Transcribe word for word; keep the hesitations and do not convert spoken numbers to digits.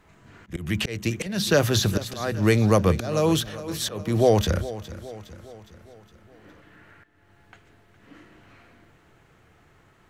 Lubricate the inner surface of the slide ring rubber bellows with soapy water.